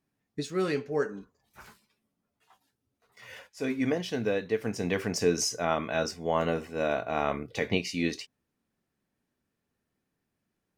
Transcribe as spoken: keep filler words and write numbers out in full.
is really important. So you mentioned the difference in differences um, as one of the um, techniques used.